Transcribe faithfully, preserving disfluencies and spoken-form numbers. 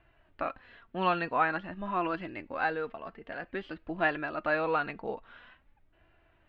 Mutta mulla on niinku aina se, että mä haluaisin niinku älyvalot itselle, että pystyt puhelimella tai jollain niinku